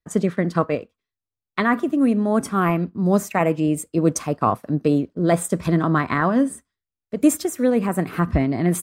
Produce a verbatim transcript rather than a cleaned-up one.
It's a different topic. And I can think with more time, more strategies, it would take off and be less dependent on my hours. But this just really hasn't happened. And it's